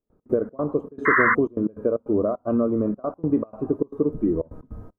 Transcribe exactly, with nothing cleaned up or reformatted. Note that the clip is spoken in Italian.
per quanto spesso confuso in letteratura, hanno alimentato un dibattito costruttivo.